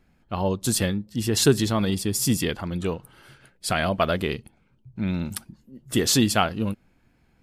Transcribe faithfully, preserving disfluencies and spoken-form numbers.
然后之前一些设计上的一些细节他们就想要把它给嗯解释一下，用